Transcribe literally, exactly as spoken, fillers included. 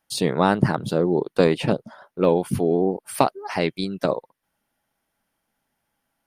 船灣淡水湖對出老虎筏喺邊度？